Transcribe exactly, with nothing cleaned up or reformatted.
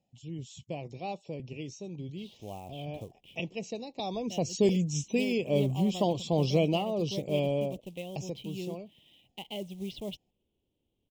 du Supergraph Grayson Doody. Euh, impressionnant quand même sa solidité, euh, vu son, son jeune âge euh, à cette position-là.